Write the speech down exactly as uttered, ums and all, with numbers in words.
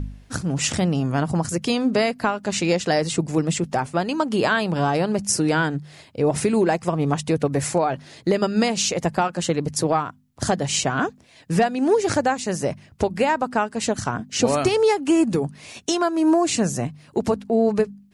אנחנו שכנים, ואנחנו מחזיקים בקרקע שיש לה איזשהו גבול משותף, ואני מגיעה עם רעיון מצוין, או אפילו אולי כבר מימשתי אותו בפועל, לממש את הקרקע שלי בצורה חדשה, והמימוש החדש הזה פוגע בקרקע שלך, שופטים יגידו, אם המימוש הזה הוא, הוא